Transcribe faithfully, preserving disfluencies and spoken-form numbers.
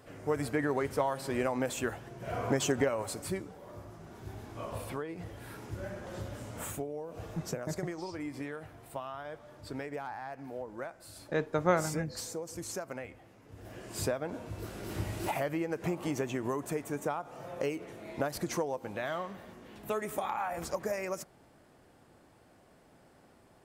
where these bigger weights are so you don't miss your, miss your go. So two, three, four. So now it's going to be a little bit easier. Five. So maybe I add more reps. Six. So let's do seven, eight. Seven. Heavy in the pinkies as you rotate to the top. Eight. Nice control up and down. thirty-fives. Okay, let's